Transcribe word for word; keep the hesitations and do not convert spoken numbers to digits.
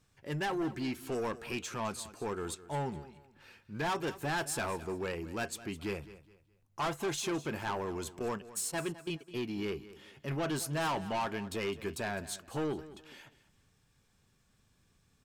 And that will be for Patreon supporters only. Now that that's out of the way, let's begin. Arthur Schopenhauer was born in seventeen eighty-eight in what is now modern-day Gdansk, Poland.